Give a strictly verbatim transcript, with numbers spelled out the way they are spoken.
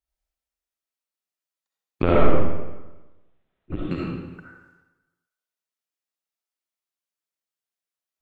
Claro. Ujú.